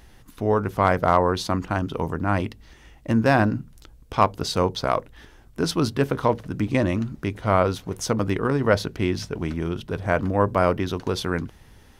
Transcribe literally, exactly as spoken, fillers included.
four to five hours, sometimes overnight, and then pop the soaps out. This was difficult at the beginning because with some of the early recipes that we used that had more biodiesel glycerin,